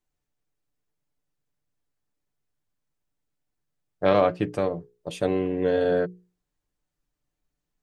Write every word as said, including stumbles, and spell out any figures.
اه اكيد طبعا عشان